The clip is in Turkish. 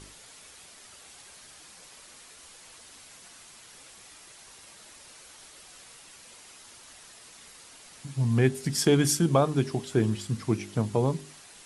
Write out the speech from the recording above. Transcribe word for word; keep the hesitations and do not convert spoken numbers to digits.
Bu Matrix serisi ben de çok sevmiştim çocukken falan.